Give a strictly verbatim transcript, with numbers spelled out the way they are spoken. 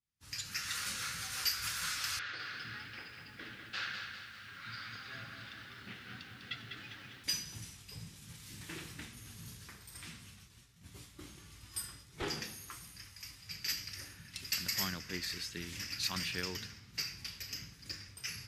And the final piece is the sun shield.